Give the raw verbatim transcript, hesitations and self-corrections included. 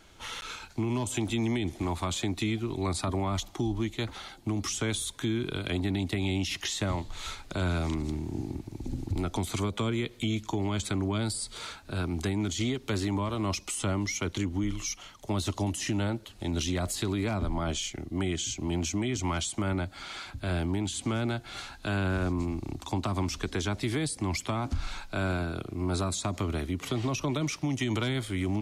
No nosso entendimento, não faz sentido lançar uma haste pública num processo que ainda nem tem a inscrição um, na conservatória e com esta nuance um, da energia, pese embora nós possamos atribuí-los com essa condicionante, a energia há de ser ligada mais mês, menos mês, mais semana, uh, menos semana. Uh, contávamos que até já tivesse, não está, uh, mas há de estar para breve. E, portanto, nós contamos que muito em breve, e